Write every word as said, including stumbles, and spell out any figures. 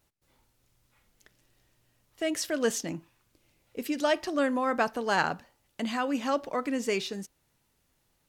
Thanks for listening. If you'd like to learn more about the lab and how we help organizations